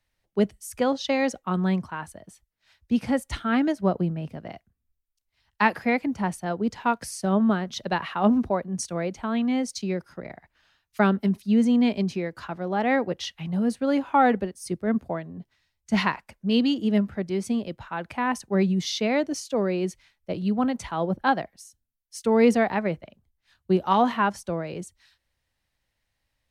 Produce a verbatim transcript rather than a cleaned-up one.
with Skillshare's online classes, because time is what we make of it. At Career Contessa, we talk so much about how important storytelling is to your career, from infusing it into your cover letter, which I know is really hard, but it's super important, to heck, maybe even producing a podcast where you share the stories that you want to tell with others. Stories are everything. We all have stories.